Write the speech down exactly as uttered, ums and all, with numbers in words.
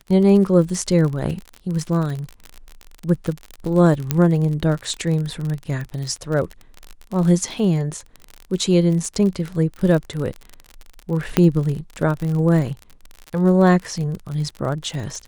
In an angle of the stairway, he was lying, with the blood running in dark streams from a gap in his throat, while his hands, which he had instinctively put up to it, were feebly dropping away and relaxing on his broad chest.